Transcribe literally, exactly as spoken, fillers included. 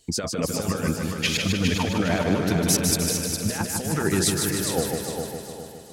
Up in a folder and shoved them in the corner. I haven't looked at them since. That folder is full